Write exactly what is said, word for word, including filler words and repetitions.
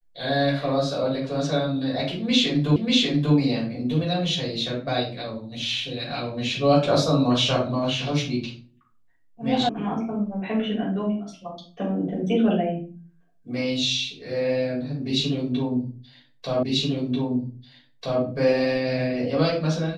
آه خلاص اقول لك مثلا، اكيد مش اندومي، مش اندومي يعني اندومي ده مش هيشبعك، او مش او مش اللي هو أكل اصلا ما رشح- ما رشحوش ليكي. لا ماشي. انا اصلا ما بحبش الاندومي اصلا. انت انت نسيت ولا ايه؟ ماشي آه بحبيش الاندومي. طب ايش الاندومي؟ طب آه ايه رايك مثلا